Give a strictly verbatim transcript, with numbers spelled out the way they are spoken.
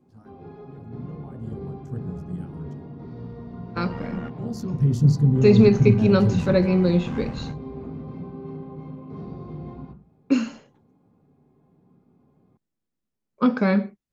Ok. Tens medo que aqui não te esfreguem bem os pés? Ok.